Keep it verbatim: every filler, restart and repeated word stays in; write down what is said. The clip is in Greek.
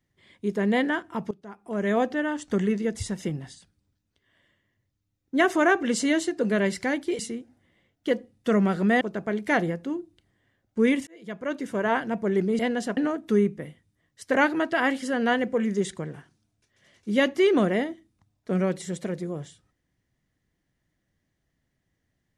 Ήταν ένα από τα ωραιότερα στολίδια της Αθήνας. Μια φορά πλησίασε τον Καραϊσκάκη και τρομαγμένο από τα παλικάρια του, που ήρθε για πρώτη φορά να πολεμήσει, ένας απένω του είπε: «Στράγματα άρχισαν να είναι πολύ δύσκολα». «Γιατί, μωρέ?» τον ρώτησε ο στρατηγός.